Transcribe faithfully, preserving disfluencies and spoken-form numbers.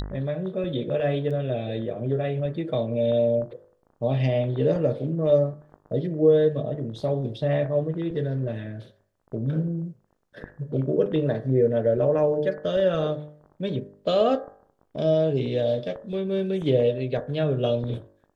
may mắn có việc ở đây cho nên là dọn vô đây thôi, chứ còn uh, họ hàng gì đó là cũng uh, ở dưới quê mà ở vùng sâu vùng xa không á, chứ cho nên là cũng cũng cũng ít liên lạc nhiều nè. Rồi lâu lâu chắc tới uh, mấy dịp Tết uh, thì uh, chắc mới mới mới về thì gặp nhau một lần.